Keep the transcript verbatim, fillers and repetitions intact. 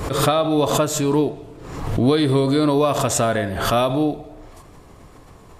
خابوا وخسروا ويهوجون وخسارين خابوا